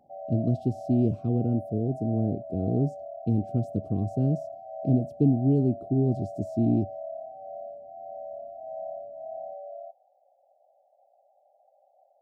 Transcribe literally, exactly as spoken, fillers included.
and let's just see how it unfolds and where it goes and trust the process. And it's been really cool just to see